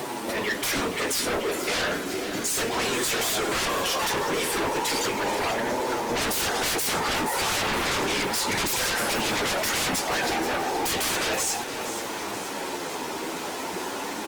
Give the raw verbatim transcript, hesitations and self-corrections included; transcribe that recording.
and your tube gets filled with air. Simply use your syringe to refill the tube with water. Once surfaces are on fire with leaves, you can start thinking about transplanting them into this.